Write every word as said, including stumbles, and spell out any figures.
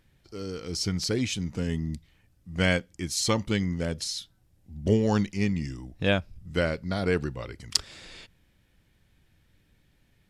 a, a sensation thing, that it's something that's born in you. Yeah. That not everybody can do.